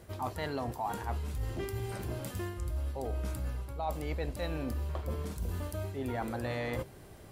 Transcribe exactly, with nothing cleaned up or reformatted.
เอาเส้นลงก่อนนะครับโอ้รอบนี้เป็นเส้นสี่เหลี่ยมมาเลย